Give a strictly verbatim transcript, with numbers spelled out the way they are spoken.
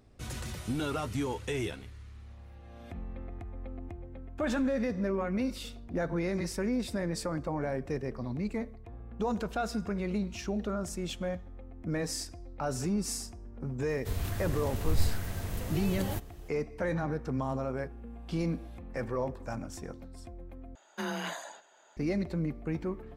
në Radio Ejani. Përshëndetje të nderuar miq, ja ku jemi sërish në emisionin ton Realitete Ekonomike. Duam të flasim për një linjë shumë të rëndësishme mes Azisë dhe Evropës, linjën e trenave të madrave Kin Evropë dhe Anasjellës. Të jemi të mipritur